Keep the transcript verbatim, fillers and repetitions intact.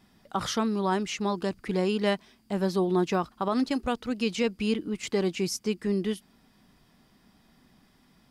Axşam mülayim şimal-qərb küləyi ilə əvəz olunacaq. Havanın temperaturu gecə bir üç dərəcə isti, gündüz